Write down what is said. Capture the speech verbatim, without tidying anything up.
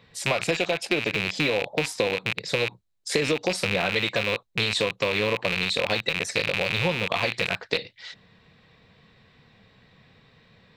つまり最初から作るときに費用、コストを、その製造コストにはアメリカの認証とヨーロッパの認証が入ってるんですけれども、日本のが入ってなくて、